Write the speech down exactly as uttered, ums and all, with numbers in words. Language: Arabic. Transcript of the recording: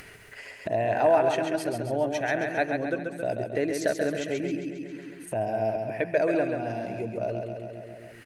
آه، او علشان مثلا هو مش عامل حاجه مودرن، فبالتالي السقف ده مش هيليق. فبحب قوي لما يبقى